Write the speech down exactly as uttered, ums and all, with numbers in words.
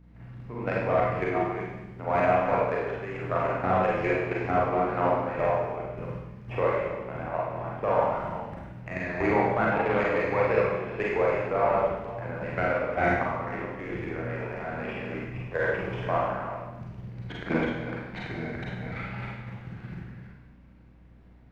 They like to know the way I thought they would see you running how they get to how one home they all want to choice and all myself. And we won't plan to do anything with it to see what he does. And then they better attack on or refuse you or anything, and they should be prepared to respond.